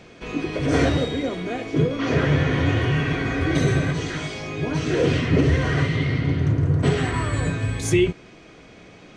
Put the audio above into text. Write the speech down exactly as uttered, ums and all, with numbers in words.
That'll be a match to the See?